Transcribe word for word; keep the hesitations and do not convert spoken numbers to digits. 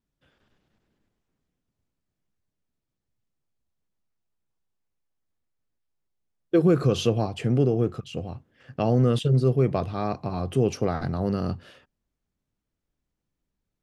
对，会可视化，全部都会可视化。然后呢，甚至会把它啊、做出来，然后呢，